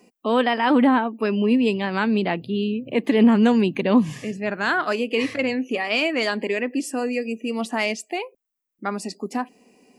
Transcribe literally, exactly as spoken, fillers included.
Hola Laura, pues muy bien, además mira aquí estrenando micro. Es verdad, oye, qué diferencia, ¿eh? Del anterior episodio que hicimos a este. Vamos a escuchar.